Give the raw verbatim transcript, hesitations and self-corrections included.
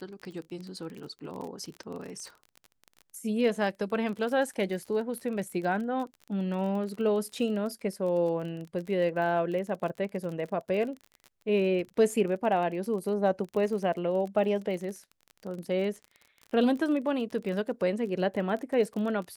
es lo que yo pienso sobre los globos y todo eso. Sí, exacto. Por ejemplo, sabes que yo estuve justo investigando unos globos chinos que son pues biodegradables, aparte de que son de papel, eh, pues sirve para varios usos, o sea, tú puedes usarlo varias veces. Entonces, realmente es muy bonito y pienso que pueden seguir la temática y es como una, op-